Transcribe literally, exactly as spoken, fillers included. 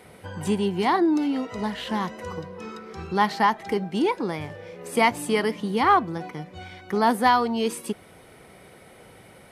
деревянную лошадку. Лошадка белая, вся в серых яблоках, глаза у нее стеклянные.